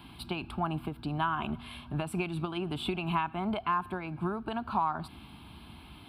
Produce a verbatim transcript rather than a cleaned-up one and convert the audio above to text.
Date twenty fifty-nine. Investigators believe the shooting happened after a group in a car